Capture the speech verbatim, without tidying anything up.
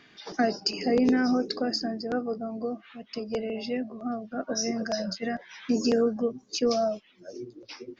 Ati “Hari n'aho twasanze bavuga ngo bategereje guhabwa uburenganzira n'igihugu cy'iwabo